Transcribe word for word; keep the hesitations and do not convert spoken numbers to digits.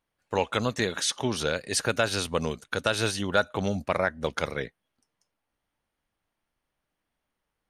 Però el que no té excusa és que t'hages venut, que t'hages lliurat com un parrac del carrer.